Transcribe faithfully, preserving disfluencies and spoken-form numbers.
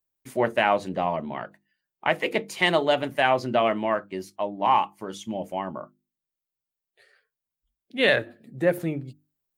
four thousand dollars mark. I think a ten thousand dollars, eleven thousand dollars mark is a lot for a small farmer. Yeah, definitely